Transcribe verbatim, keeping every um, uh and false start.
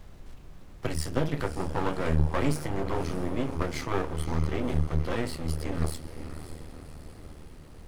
Председатель, как мы полагаем, поистине должен иметь большое усмотрение, пытаясь вести нас